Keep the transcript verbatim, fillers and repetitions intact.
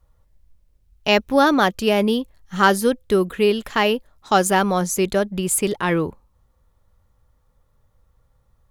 এপোৱা মাটি আনি হাজোত তুঘ্ৰীল খাই সজা মছজিদত দিছিল আৰু